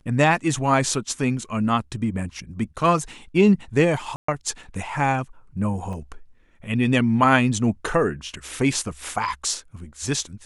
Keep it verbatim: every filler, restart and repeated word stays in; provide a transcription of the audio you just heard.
And that is why such things are not to be mentioned, because in their hearts they have no hope, and in their minds no courage to face the facts of existence.